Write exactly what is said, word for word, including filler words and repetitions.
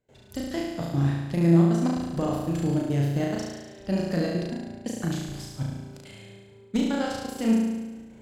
Der trägt auch mal, denn genau das macht Huber auf den Touren, die er fährt, denn das Gelände ist anspruchsvoll. Wie man das trotzdem